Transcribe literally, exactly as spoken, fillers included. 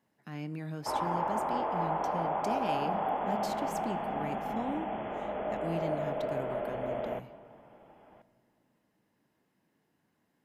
I am your host, Julia Busby, and today, let's just be grateful that we didn't have to go to work on Monday.